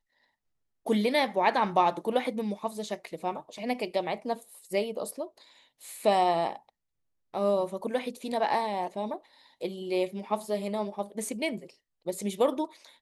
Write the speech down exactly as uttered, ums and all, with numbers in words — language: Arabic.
كلنا بعاد عن بعض، كل واحد من محافظة شكل، فاهمة؟ عشان احنا كانت جامعتنا في زايد اصلا. ف اه فكل واحد فينا بقى، فاهمة؟ اللي في محافظة هنا ومحافظة، بس بننزل، بس مش برضو